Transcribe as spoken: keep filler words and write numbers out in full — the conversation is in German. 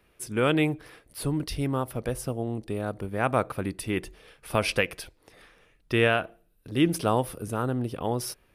Learning zum Thema Verbesserung der Bewerberqualität versteckt. Der Lebenslauf sah nämlich aus